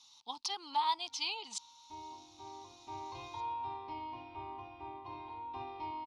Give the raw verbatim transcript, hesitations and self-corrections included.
What a man it is!